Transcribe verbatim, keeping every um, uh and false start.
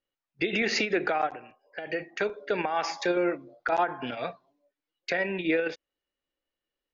Did you see the garden that it took the master gardener ten years to build?